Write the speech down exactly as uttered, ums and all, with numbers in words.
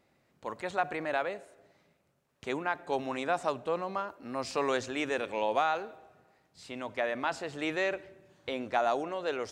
Porque es la primera vez que una comunidad autónoma no solo es líder global, sino que además es líder en cada uno de los